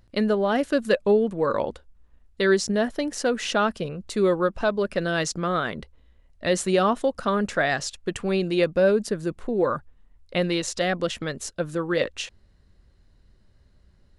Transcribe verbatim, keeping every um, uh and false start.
In the life of the old world, there is nothing so shocking to a republicanized mind as the awful contrast between the abodes of the poor and the establishments of the rich.